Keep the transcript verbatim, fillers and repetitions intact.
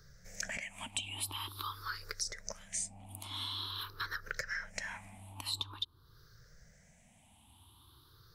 I didn't want to use that phone mic, it's too close. And that would come out, um, there's too much.